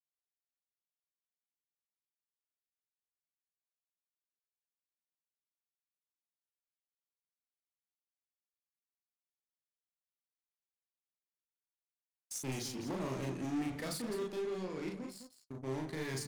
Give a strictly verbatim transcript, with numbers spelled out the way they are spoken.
Sí, sí, bueno, en, en mi caso yo no tengo hijos, supongo que